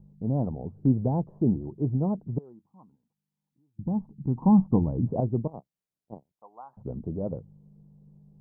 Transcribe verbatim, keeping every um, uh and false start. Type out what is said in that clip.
in animals whose back sinew is not very prominent, it is best to cross the legs as above and to lash them together.